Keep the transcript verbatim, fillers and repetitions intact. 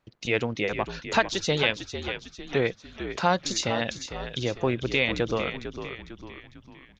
碟中谍吧。他之前也对，他之前也播一部电影叫做